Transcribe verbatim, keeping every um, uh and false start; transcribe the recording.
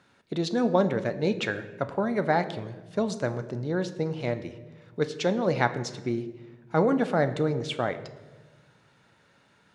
It is no wonder that nature, abhorring a vacuum, fills them with the nearest thing handy, which generally happens to be, "I wonder if I am doing this right."